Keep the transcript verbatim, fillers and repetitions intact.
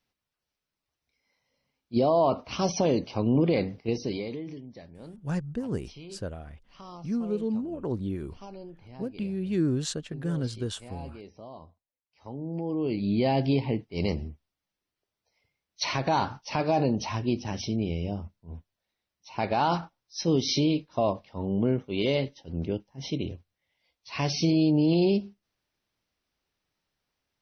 여 타설 경룰엔 그래서 예를 들자면 Why, Billy, said I, you little mortal you, what do you use such a gun as this for? 경물을 이야기할 때는 자가, 자가는 자기 자신이에요. 자가 수시 거 경물 후에 전교 타실이요. 자신이